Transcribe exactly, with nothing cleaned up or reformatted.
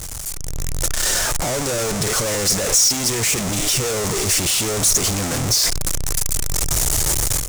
Argo declares that Caesar should be killed if he shields the humans.